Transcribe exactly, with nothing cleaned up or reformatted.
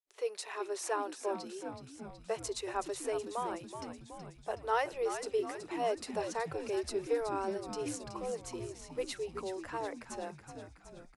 Think to have a sound body, better to have a sane mind, but neither is to be compared to that aggregate of virile and decent qualities which we call character.